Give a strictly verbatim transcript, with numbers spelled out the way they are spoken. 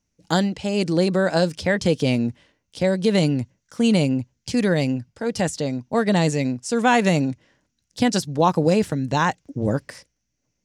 unpaid labor of caretaking, caregiving, cleaning, tutoring, protesting, organizing, surviving. Can't just walk away from that work.